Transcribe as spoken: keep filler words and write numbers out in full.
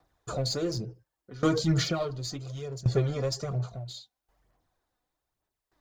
Française, Joachim Charles de Séglière et sa famille restèrent en France.